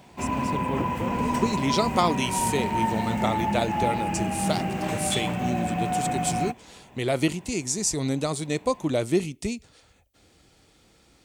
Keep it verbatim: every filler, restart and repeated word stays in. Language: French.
Est-ce qu'on se le voit ou pas? Oui, les gens parlent des faits. Ils vont même parler d'alternative fact, de fake news, de tout ce que tu veux. Mais la vérité existe et on est dans une époque où la vérité